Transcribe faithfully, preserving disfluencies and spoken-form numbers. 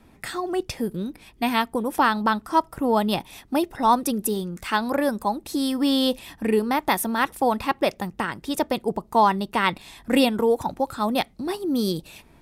เข้าไม่ถึงนะคะคุณผู้ฟังบางครอบครัวเนี่ยไม่พร้อมจริงๆทั้งเรื่องของทีวีหรือแม้แต่สมาร์ทโฟนแท็บเล็ตต่างๆที่จะเป็นอุปกรณ์ในการเรียนรู้ของพวกเขาเนี่ยไม่มี